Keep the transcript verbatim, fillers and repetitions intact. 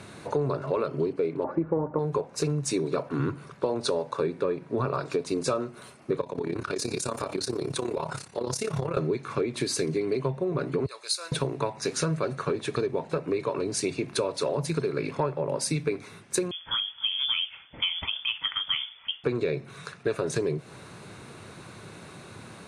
公民可能會被莫斯科當局徵召入伍，幫助佢對烏克蘭嘅戰爭。美國國務院喺星期三發表聲明中話，俄羅斯可能會拒絕承認美國公民擁有嘅雙重國籍身份，拒絕佢哋獲得美國領事協助，阻止佢哋離開俄羅斯並徵兵役。呢份聲明